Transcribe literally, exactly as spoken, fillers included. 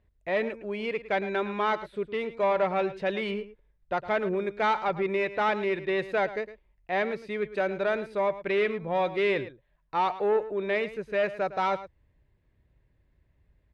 N उयिर कन्नम्माक shooting कऽ रहल छलीह तखन हुनका अभिनेता निर्देशक एम शिवचन्द्रन सँ प्रेम भऽ गेल आ ओ उन्नैस सए सतासी